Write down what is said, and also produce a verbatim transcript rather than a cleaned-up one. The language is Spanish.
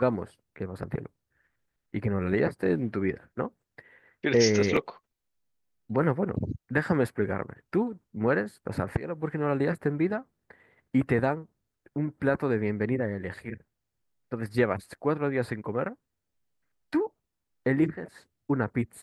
Supongamos que vas al cielo y que no la liaste en tu vida, ¿no? Pero tú estás Eh, loco. bueno, bueno, déjame explicarme. Tú mueres, vas al cielo porque no la liaste en vida y te dan un plato de bienvenida a elegir. Entonces llevas cuatro días sin comer, tú eliges una pizza.